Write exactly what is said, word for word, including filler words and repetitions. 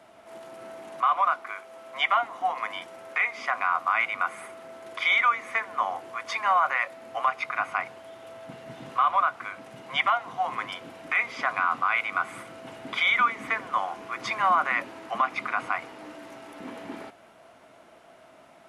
まもなくにばんホームに電車が参ります。黄色い線の内側でお待ちください。まもなくにばんホームに電車が参ります。黄色い線の内側でお待ちください。